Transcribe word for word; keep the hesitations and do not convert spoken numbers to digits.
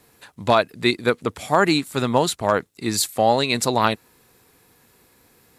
But the, the, the party, for the most part, is falling into line.